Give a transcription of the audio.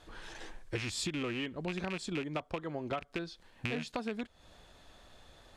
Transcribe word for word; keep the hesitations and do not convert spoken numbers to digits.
Έχεις συλλογή, όπως είχαμε συλλογή τα Pokemon κάρτες, έχεις τα σε